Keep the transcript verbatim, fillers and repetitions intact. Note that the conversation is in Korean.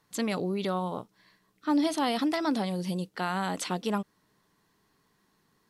쯤에 오히려 한 회사에 한 달만 다녀도 되니까 자기랑